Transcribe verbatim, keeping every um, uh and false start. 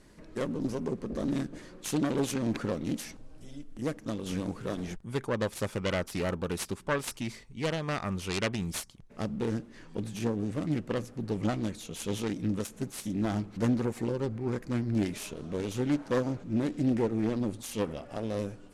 Ja bym zadał pytanie, czy należy ją chronić i jak należy ją chronić. Wykładowca Federacji Arborystów Polskich Jarema Andrzej Rabiński. Aby oddziaływanie prac budowlanych, czy szerzej inwestycji na dendroflorę było jak najmniejsze, bo jeżeli to my ingerujemy w drzewa, ale